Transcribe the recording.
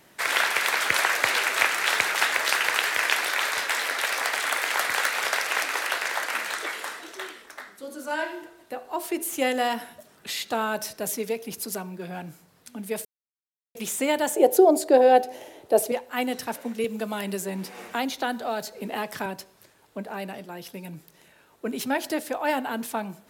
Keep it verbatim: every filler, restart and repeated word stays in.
Sozusagen der offizielle Start, dass wir wirklich zusammengehören. Und wir freuen uns wirklich sehr, dass ihr zu uns gehört, dass wir eine Treffpunkt Leben Gemeinde sind. Ein Standort in Erkrath und einer in Leichlingen. Und ich möchte für euren Anfang